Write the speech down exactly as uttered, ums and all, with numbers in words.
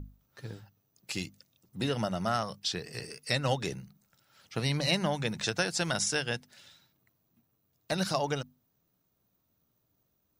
כן. כי בידרמן אמר שאין עוגן. עכשיו, אם אין עוגן, כשאתה יוצא מהסרט, אין לך עוגן